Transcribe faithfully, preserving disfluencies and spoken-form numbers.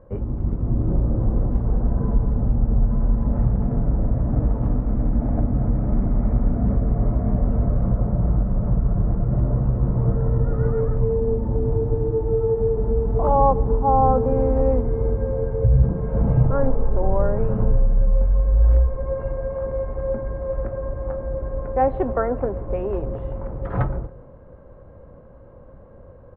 I should burn some sage.